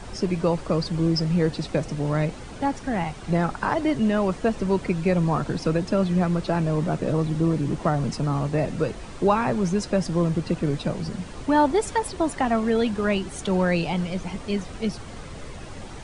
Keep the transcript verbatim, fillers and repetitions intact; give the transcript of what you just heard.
City Gulf Coast Blues and Heritage Festival, right? That's correct. Now, I didn't know a festival could get a marker, so that tells you how much I know about the eligibility requirements and all of that. But why was this festival in particular chosen? Well, this festival's got a really great story and is is is